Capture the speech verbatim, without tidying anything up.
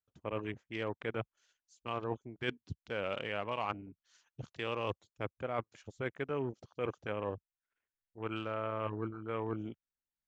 تتفرجي فيها وكده. اسمها ذا ووكينج ديد. هي عبارة عن اختيارات، انت بتلعب بشخصية كده وبتختار اختيارات. وال وال وال